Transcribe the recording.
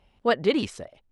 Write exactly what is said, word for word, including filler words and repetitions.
What did he say?